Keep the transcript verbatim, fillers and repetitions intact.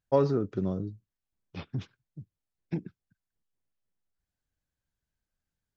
Hipnose ou hipnose?